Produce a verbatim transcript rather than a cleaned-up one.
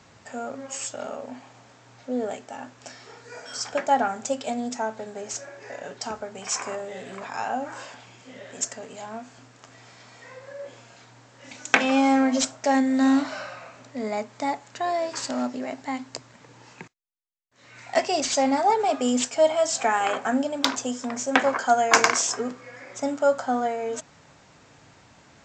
coat, so I really like that. Just put that on. Take any top and base, uh, top or base coat you have, base coat you have, and we're just gonna let that dry. So I'll be right back. Okay, so now that my base coat has dried, I'm gonna be taking Simple Colors, oops, Simple Colors